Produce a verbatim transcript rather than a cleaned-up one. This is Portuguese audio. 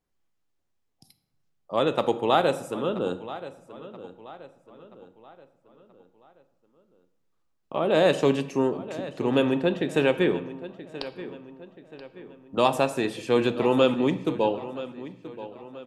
Olha, tá popular essa semana? Olha, é, show de Tru- Truman é muito antigo, você já viu? Nossa, assiste, show de Truman é muito bom.